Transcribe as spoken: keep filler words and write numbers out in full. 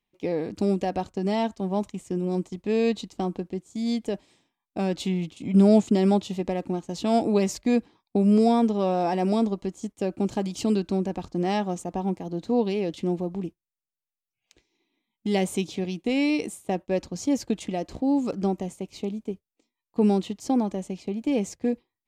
que ton ta partenaire, ton ventre, il se noue un petit peu, tu te fais un peu petite, euh, tu, tu, non, finalement, tu fais pas la conversation, ou est-ce que au moindre, euh, à la moindre petite contradiction de ton ta partenaire, ça part en quart de tour et euh, tu l'envoies bouler. La sécurité, ça peut être aussi, est-ce que tu la trouves dans ta sexualité ? Comment tu te sens dans ta sexualité ? Est-ce que